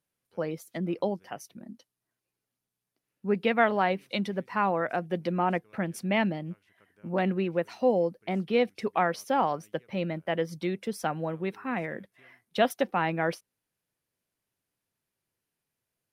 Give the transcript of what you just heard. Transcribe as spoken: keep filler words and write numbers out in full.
place in the Old Testament. We give our life into the power of the demonic prince Mammon when we withhold and give to ourselves the payment that is due to someone we've hired, justifying our